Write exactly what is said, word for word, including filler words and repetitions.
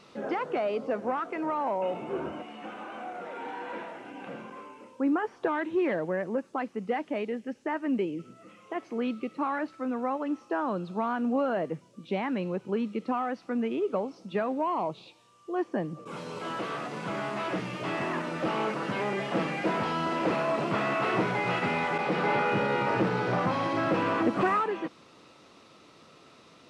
Decades of rock and roll. We must start here, where it looks like the decade is the seventies. That's lead guitarist from the Rolling Stones, Ron Wood, jamming with lead guitarist from the Eagles, Joe Walsh. Listen. The crowd is...